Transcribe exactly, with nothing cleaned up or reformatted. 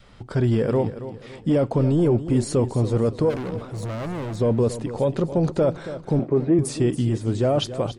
karijeru. Iako nije upisao konzervatorijum, znanje iz oblasti kontrapunkta, kompozicije i izvođaštva